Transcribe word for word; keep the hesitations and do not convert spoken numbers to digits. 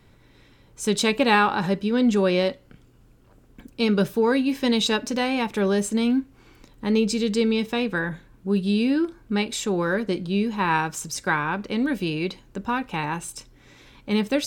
So check it out. I hope you enjoy it. And before you finish up today after listening, I need you to do me a favor. Will you make sure that you have subscribed and reviewed the podcast? And if there's